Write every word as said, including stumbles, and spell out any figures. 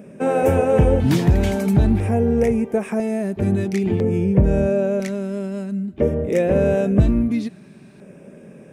يا من حليت حياتنا بالإيمان، يا من بج